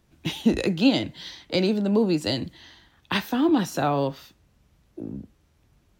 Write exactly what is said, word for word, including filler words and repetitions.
again, and even the movies. And I found myself